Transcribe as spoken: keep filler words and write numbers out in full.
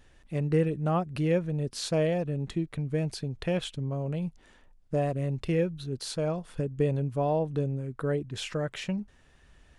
And did it not give in its sad and too convincing testimony that Antibes itself had been involved in the Great Destruction?